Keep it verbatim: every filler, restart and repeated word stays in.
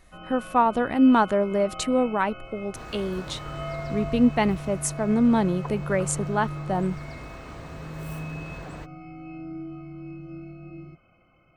Her father and mother lived to a ripe old age, reaping benefits from the money that Grace had left them.